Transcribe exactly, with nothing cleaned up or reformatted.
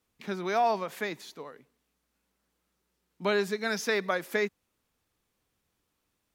Because we all have a faith story. But is it going to say by faith